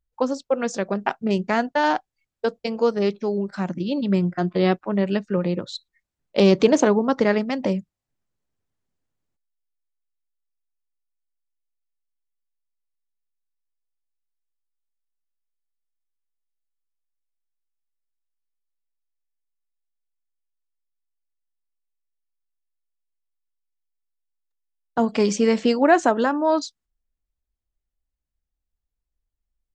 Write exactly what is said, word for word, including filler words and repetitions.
cosas por nuestra cuenta. Me encanta. Yo tengo de hecho un jardín y me encantaría ponerle floreros. Eh, ¿tienes algún material en mente? Ok, si de figuras hablamos,